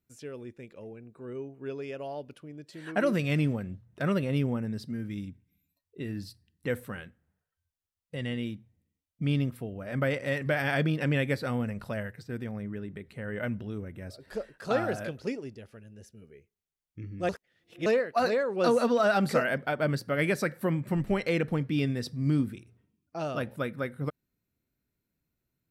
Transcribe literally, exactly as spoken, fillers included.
necessarily think Owen grew really at all between the two movies. I don't think anyone, I don't think anyone in this movie is different in any meaningful way. And by, and by I mean, I mean, I guess Owen and Claire, because they're the only really big carrier. And Blue, I guess. C- Claire uh, is completely different in this movie. Mm-hmm. Like Claire, Claire was. Oh, well, I'm sorry, I, I misspoke. I guess like from, from point A to point B in this movie. Oh, like like like.